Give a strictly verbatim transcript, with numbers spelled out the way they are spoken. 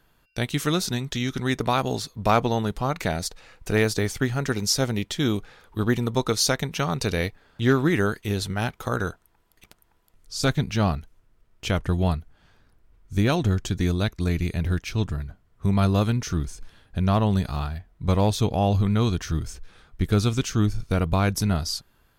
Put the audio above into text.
Thank you for listening to You Can Read the Bible's Bible-Only podcast. Today is day three hundred seventy-two. We're reading the book of Second John today. Your reader is Matt Carter. Second John, chapter one. The elder to the elect lady and her children, whom I love in truth, and not only I, but also all who know the truth, because of the truth that abides in us.